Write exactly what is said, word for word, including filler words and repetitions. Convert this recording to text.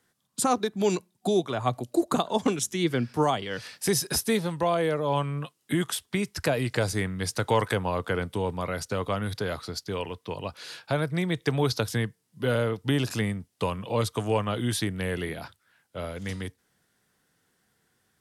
sä oot nyt mun Google-haku. Kuka on Stephen Breyer? Siis Stephen Breyer on yksi pitkäikäisimmistä korkeimman oikeuden tuomareista, joka on yhtäjaksoisesti ollut tuolla. Hänet nimitti muistaakseni Bill Clinton, olisiko vuonna yhdeksänkymmentäneljä nimitti.